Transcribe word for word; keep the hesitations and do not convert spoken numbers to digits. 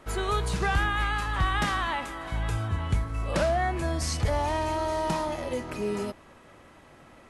to try when the static clears.